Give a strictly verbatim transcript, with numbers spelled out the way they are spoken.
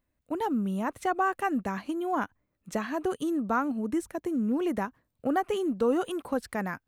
ᱚᱱᱟ ᱢᱮᱭᱟᱫ ᱪᱟᱵᱟ ᱟᱠᱟᱱ ᱫᱟᱦᱮ ᱧᱩᱣᱟᱜ ᱡᱟᱦᱟᱸ ᱫᱚ ᱤᱧ ᱵᱟᱝ ᱦᱩᱫᱤᱥ ᱠᱟᱛᱮᱧ ᱧᱩ ᱞᱮᱫᱟ ᱚᱱᱟᱛᱮ ᱤᱧ ᱫᱚᱭᱚᱜ ᱤᱧ ᱠᱷᱚᱡ ᱠᱟᱱᱟ ᱾